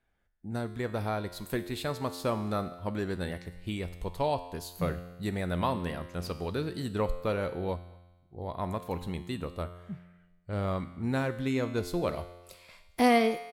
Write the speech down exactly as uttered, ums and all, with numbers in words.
När blev det här liksom, för det känns som att sömnen har blivit en jäkligt het potatis för mm. gemene man egentligen, så både idrottare och, och annat folk som inte idrottar. Mm. Uh, när blev det så då? Uh,